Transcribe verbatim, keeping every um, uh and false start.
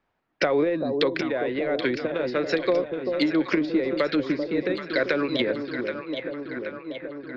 dauden tokira ailegatu izana azaltzeko hiru krisi aipatu zizkieten Katalunian.